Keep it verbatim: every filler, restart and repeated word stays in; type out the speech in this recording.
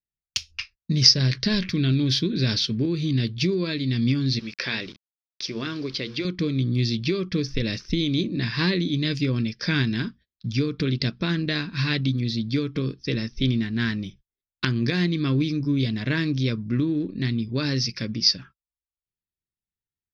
Ni saa tatu na nusu za asubuhi na jua lina mionzi mikali. Kiwango cha joto ni nyuzi joto thelathini na hali inavyoonekana joto litapanda hadi nyuzi joto thelathini na nane. Angani mawingu yana rangi ya bluu na ni wazi kabisa.